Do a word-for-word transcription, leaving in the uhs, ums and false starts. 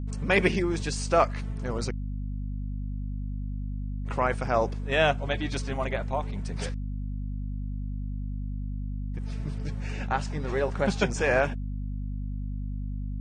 Maybe he was just stuck. It was a cry for help. Yeah, or maybe he just didn't want to get a parking ticket. Asking the real questions here.